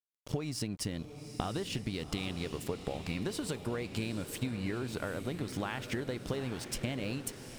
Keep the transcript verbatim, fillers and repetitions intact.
Hoisington. Uh, this should be a dandy of a football game. This was a great game a few years, or I think it was last year they played. I think it was ten eight.